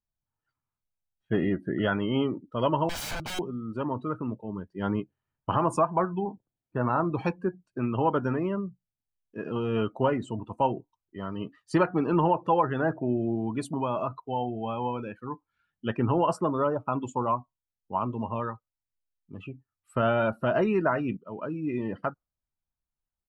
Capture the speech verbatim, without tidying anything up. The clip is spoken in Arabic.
في إيه في يعني ايه طالما هو عنده ال- زي ما قلت لك المقومات يعني. محمد صلاح برضو كان عنده حته ان هو بدنيا آه، كويس ومتفوق يعني. سيبك من ان هو اتطور هناك وجسمه بقى اقوى و- و- والى اخره، لكن هو اصلا رايح عنده سرعه وعنده مهاره. ماشي. ف... فاي لعيب او اي حد